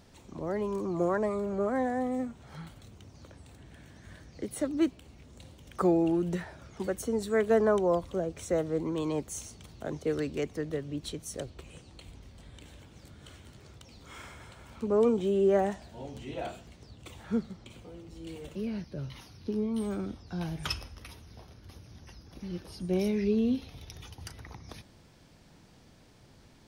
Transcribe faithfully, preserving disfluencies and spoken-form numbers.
Morning, morning, morning. It's a bit cold, but since we're gonna walk like seven minutes until we get to the beach, it's okay. Bom dia. Bom dia. Bom dia. Yeah, to. Tingnan yung araw. It's very